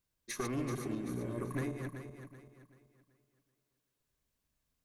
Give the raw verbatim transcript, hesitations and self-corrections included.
مش ومينه في الركنية.